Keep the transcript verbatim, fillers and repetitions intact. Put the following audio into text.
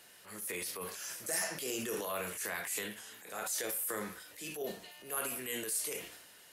on Facebook. That gained a lot of traction. I got stuff from people not even in the state.